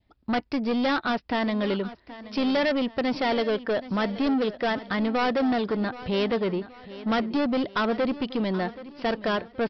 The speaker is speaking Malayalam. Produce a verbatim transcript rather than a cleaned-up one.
മറ്റ് ജില്ലാ ആസ്ഥാനങ്ങളിലും ചില്ലറ വിൽപ്പനശാലകൾക്ക് മദ്യം വിൽക്കാൻ അനുവാദം നൽകുന്ന ഭേദഗതി മദ്യബിൽ അവതരിപ്പിക്കുമെന്ന് സർക്കാർ